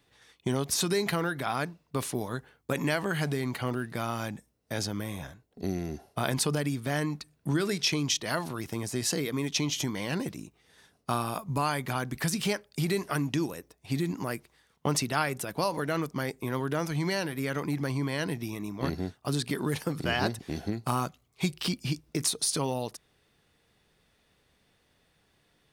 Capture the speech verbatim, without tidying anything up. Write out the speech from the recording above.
You know, so they encountered God before, but never had they encountered God as a man. Mm. Uh, and so that event really changed everything, as they say. I mean, it changed humanity uh, by God, because he can't, he didn't undo it. He didn't like, once he died, it's like, well, we're done with my, you know, we're done with humanity. I don't need my humanity anymore. Mm-hmm. I'll just get rid of that. Mm-hmm. Mm-hmm. Uh, he, he, he, it's still all